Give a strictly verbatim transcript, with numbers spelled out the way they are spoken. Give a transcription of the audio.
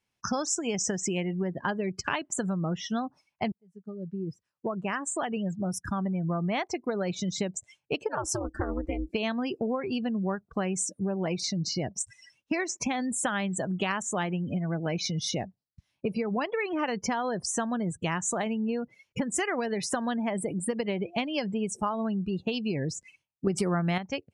closely associated with other types of emotional and physical abuse. While gaslighting is most common in romantic relationships, it can also occur within family or even workplace relationships. Here's ten signs of gaslighting in a relationship. If you're wondering how to tell if someone is gaslighting you, consider whether someone has exhibited any of these following behaviors with your romantic,